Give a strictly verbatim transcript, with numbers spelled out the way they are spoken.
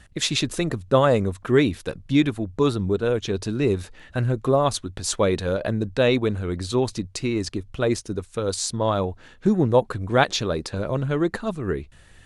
If she should think of dying of grief, that beautiful bosom would urge her to live, and her glass would persuade her, and the day when her exhausted tears give place to the first smile, who will not congratulate her on her recovery?